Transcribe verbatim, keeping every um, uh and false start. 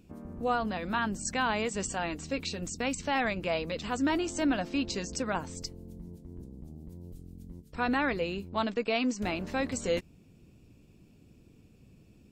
While No Man's Sky is a science fiction spacefaring game, it has many similar features to Rust. Primarily, one of the game's main focuses